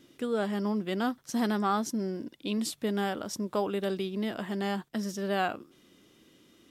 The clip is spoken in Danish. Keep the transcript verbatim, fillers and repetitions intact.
gider at have nogle venner, så han er meget sådan enspænder, eller sådan går lidt alene, og han er, altså det der